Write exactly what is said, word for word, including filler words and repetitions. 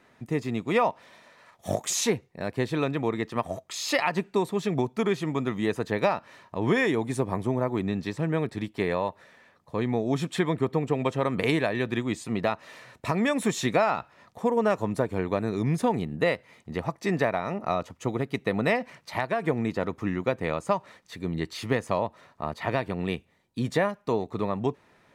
김태진이고요. 혹시 계실런지 모르겠지만 혹시 아직도 소식 못 들으신 분들 위해서 제가 왜 여기서 방송을 하고 있는지 설명을 드릴게요. 거의 뭐 오십칠 분 교통정보처럼 매일 알려드리고 있습니다. 박명수 씨가 코로나 검사 결과는 음성인데 이제 확진자랑 어, 접촉을 했기 때문에 자가격리자로 분류가 되어서 지금 이제 집에서 어, 자가격리이자 또 그동안 못